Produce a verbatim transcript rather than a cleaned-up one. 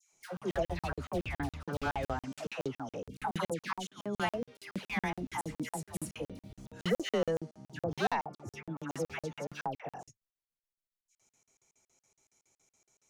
I see they have a co-parent who I run occasionally. So as a way to parent as an infancy, this is the breadth of something this nature like us.